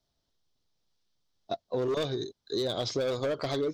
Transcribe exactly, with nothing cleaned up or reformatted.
والله يعني اصل هناك حاجه